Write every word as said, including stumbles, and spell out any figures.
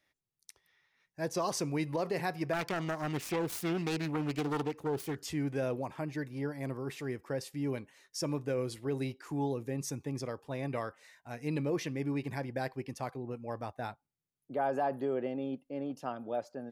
That's awesome. We'd love to have you back on the, on the show soon, maybe when we get a little bit closer to the one hundred year anniversary of Crestview and some of those really cool events and things that are planned are uh, into motion. Maybe we can have you back. We can talk a little bit more about that. Guys, I'd do it any any time, Weston.